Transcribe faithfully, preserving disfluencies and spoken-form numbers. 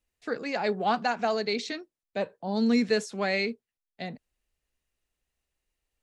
desperately, I want that validation, but only this way. And